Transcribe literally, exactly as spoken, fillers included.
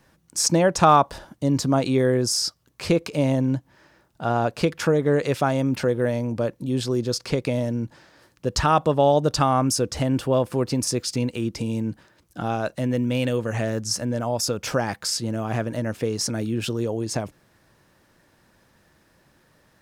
snare top into my ears, kick in, uh, kick trigger if I am triggering, but usually just kick in, the top of all the toms, so ten, twelve, fourteen, sixteen, eighteen, uh, and then main overheads, and then also tracks. You know, I have an interface, and I usually always have